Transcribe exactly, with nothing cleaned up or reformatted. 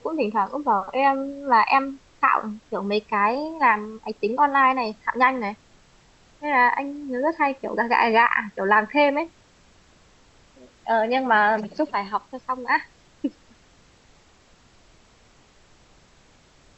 cũng thỉnh thoảng cũng bảo em là em thạo kiểu mấy cái làm máy tính online này, thạo nhanh này. Nên là anh rất hay kiểu gạ gạ gạ kiểu làm thêm ấy. Ờ, nhưng mà mình cứ phải học cho xong đã.